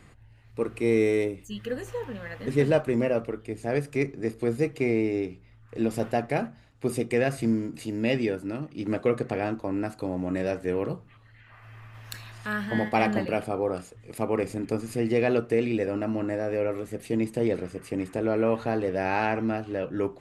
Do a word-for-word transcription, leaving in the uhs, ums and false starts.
Porque Sí, creo que es la primera sí es la temporada. primera, porque sabes que después de que los ataca, pues se queda sin, sin medios, ¿no? Y me acuerdo que pagaban con unas como monedas de oro, como Ajá, para ándale. comprar favores, favores. Entonces él llega al hotel y le da una moneda de oro al recepcionista y el recepcionista lo aloja, le da armas, lo, lo